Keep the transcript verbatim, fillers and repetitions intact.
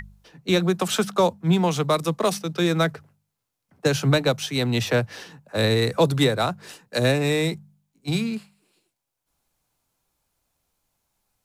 I jakby to wszystko, mimo że bardzo proste, to jednak też mega przyjemnie się e, odbiera. E, I